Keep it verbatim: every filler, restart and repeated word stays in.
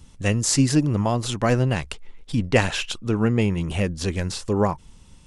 Then seizing the monster by the neck, he dashed the remaining heads against the rock.